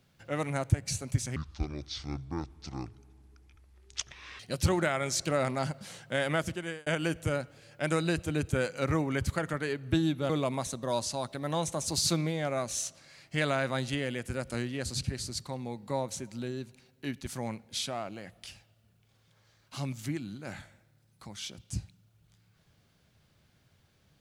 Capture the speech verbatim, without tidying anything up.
över den här texten tills jag hittar något som är bättre. Jag tror det är en skröna, men jag tycker det är lite, ändå lite, lite roligt. Självklart är Bibeln full av massa bra saker, men någonstans så summeras hela evangeliet i detta, hur Jesus Kristus kom och gav sitt liv utifrån kärlek. Han ville korset.